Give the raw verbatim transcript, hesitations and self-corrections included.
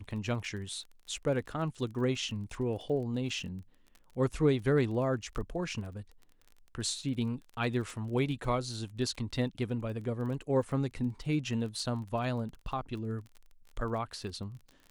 conjunctures spread a conflagration through a whole nation, or through a very large proportion of it, proceeding either from weighty causes of discontent given by the government or from the contagion of some violent popular paroxysm,